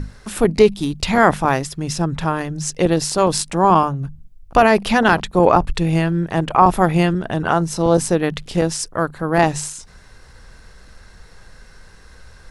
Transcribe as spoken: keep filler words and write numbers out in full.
For Dicky terrifies me sometimes, it is so strong. But I cannot go up to him and offer him an unsolicited kiss or caress.